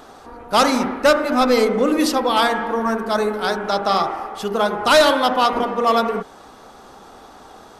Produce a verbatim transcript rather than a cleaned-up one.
কারী, তেমনি ভাবে এই মৌলভী সব আইন প্রণয়নকারী আইনদাতা। সুতরাং তাই আল্লাহ পাক রব্বুল আলামিন